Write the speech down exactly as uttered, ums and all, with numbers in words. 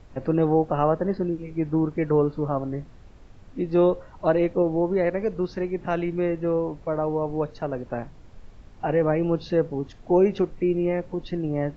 तूने वो कहावत नहीं सुनी है कि दूर के ढोल सुहावने, कि जो, और एक वो भी है ना कि दूसरे की थाली में जो पड़ा हुआ वो अच्छा लगता है। अरे भाई मुझसे पूछ, कोई छुट्टी नहीं है, कुछ नहीं है।